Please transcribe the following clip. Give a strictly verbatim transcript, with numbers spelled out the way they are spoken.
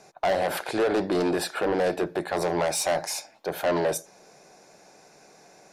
I have clearly been discriminated because of my sex, the feminist